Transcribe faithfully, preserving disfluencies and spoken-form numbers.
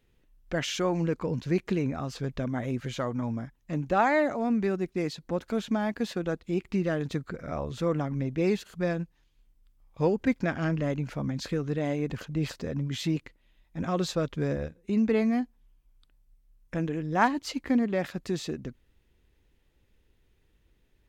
persoonlijke ontwikkeling, als we het dan maar even zo noemen. En daarom wilde ik deze podcast maken, zodat ik, die daar natuurlijk al zo lang mee bezig ben, hoop ik, naar aanleiding van mijn schilderijen, de gedichten en de muziek en alles wat we inbrengen, een relatie kunnen leggen tussen de